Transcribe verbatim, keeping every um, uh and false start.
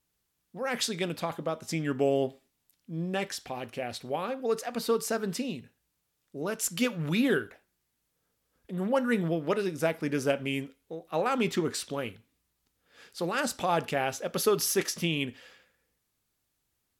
We're actually going to talk about the Senior Bowl next podcast. Why? Well, it's episode seventeen. Let's get weird. And you're wondering, well, what exactly does that mean? Well, allow me to explain. So last podcast, episode sixteen,